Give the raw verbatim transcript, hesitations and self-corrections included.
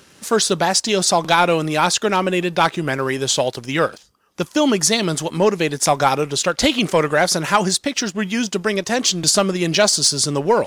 for Sebastião Salgado in the Oscar-nominated documentary The Salt of the Earth. The film examines what motivated Salgado to start taking photographs and how his pictures were used to bring attention to some of the injustices in the world.